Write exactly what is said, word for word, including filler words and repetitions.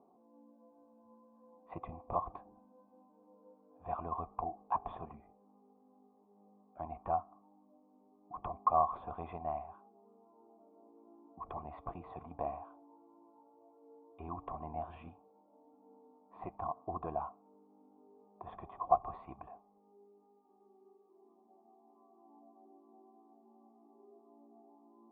C'est une porte vers le repos absolu, un état où ton corps se régénère, où ton esprit se libère et où ton énergie s'étend au-delà de ce que tu crois possible.